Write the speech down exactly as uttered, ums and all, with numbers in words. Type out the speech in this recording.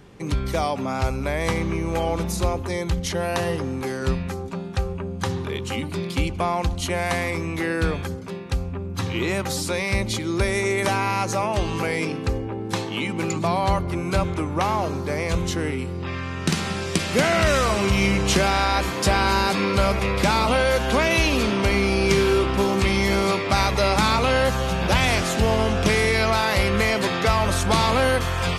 You called my name, you wanted something to train, girl, that you could keep on the chain, girl. Ever since you laid eyes on me, you've been barking up the wrong damn tree. Girl, you tried to tighten up the collar, clean me up, pull me up out the holler. That's one pill I ain't never gonna swallow.